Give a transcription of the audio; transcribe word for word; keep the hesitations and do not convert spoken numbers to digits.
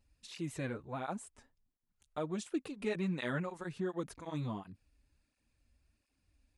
she said at last. I wish we could get in there and overhear what's going on.